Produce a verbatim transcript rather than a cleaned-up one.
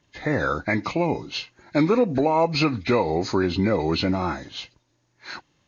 hair, and clothes, and little blobs of dough for his nose and eyes.